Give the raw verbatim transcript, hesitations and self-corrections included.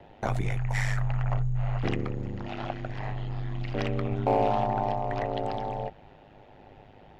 A věč.